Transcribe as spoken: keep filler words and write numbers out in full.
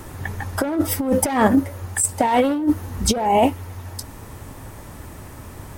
Kung Fu Tang, starring J.